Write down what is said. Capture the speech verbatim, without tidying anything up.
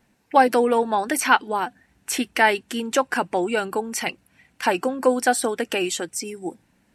為道路網的策劃、設計、建築及保養工程提供高質素的技術支援